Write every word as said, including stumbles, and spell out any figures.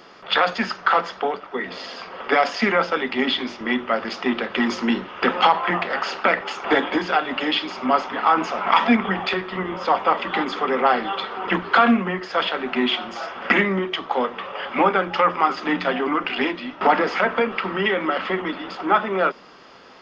Justice cuts both ways. There are serious allegations made by the state against me. The public expects that these allegations must be answered. I think we're taking South Africans for a ride. You can't make such allegations, bring me to court. More than twelve months later, you're not ready. What has happened to me and my family is nothing else.